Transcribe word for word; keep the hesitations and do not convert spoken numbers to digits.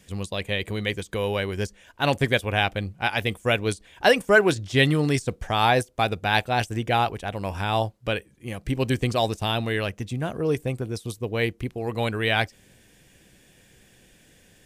and was like, hey, can we make this go away with this? I don't think that's what happened. I, I think Fred was I think Fred was genuinely surprised by the backlash that he got, which I don't know how, but you know, people do things all the time where you're like, did you not really think that this was the way people were going to react?